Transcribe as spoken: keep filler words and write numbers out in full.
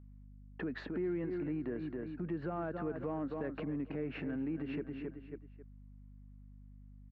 to experienced leaders who desire to advance their communication and leadership